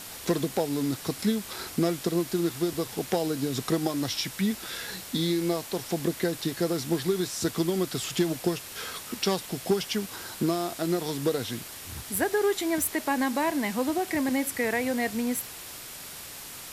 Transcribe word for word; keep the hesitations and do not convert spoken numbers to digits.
твердопаливних котлів на альтернативних видах опалення, зокрема на щепі і на торфобрикеті, яка дасть можливість зекономити суттєву частку коштів на енергозбереження. За дорученням Степана Барни голова Кременецької районної адміністрації